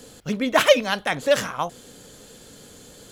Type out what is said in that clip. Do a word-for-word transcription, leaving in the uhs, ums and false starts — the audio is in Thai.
เฮ้ยไม่ได้งานแต่งเสื้อขาว